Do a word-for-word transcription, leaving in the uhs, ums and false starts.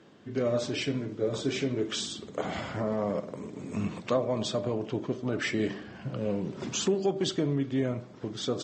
და ასე შემდეგ და ასე შემდეგ ტავანის საფეხბურთო ქვეყნებში სრულყოფისკენ მიდიან, როდესაც